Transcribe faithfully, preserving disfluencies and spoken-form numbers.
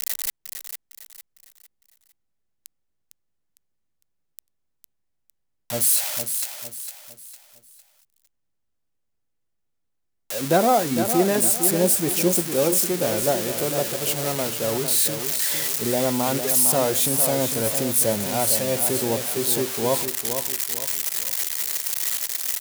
حس حس حس حس ده رأيي. في ناس في ناس بتشوف الجواز كده، لا تقول لك يا باشا انا ما اتجوزش الا لما عندي تسعة وعشرين سنة تلاتين سنة، اسافر واتبسط واخد